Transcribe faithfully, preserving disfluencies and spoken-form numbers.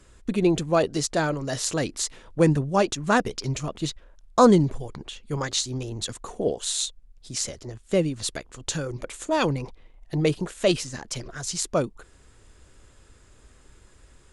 beginning to write this down on their slates, when the White Rabbit interrupted. "Unimportant, Your Majesty means, of course," he said in a very respectful tone, but frowning and making faces at him as he spoke.